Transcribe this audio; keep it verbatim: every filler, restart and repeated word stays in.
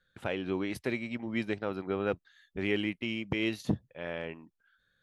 files हो गई, इस तरीके की मूवीज देखना पसंद करता हूँ, मतलब रियलिटी बेस्ड एंड